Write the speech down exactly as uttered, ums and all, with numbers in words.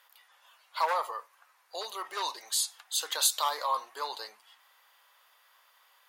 However, older buildings, such as Tai An Building,